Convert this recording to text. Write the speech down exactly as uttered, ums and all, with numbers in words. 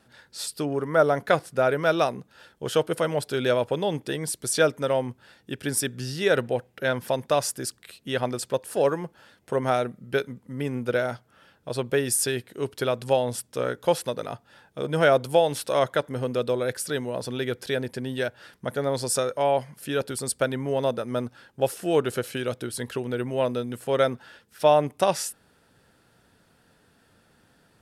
stor mellankatt däremellan. Och Shopify måste ju leva på någonting, speciellt när de i princip ger bort en fantastisk e-handelsplattform på de här be- mindre, alltså basic upp till advanced kostnaderna. Nu har jag advanced ökat med hundra dollar extra i månaden, så det ligger tre nittionio. Man kan nästan säga, ja, fyra tusen spänn i månaden, men vad får du för fyra tusen kronor i månaden? Du får en fantastisk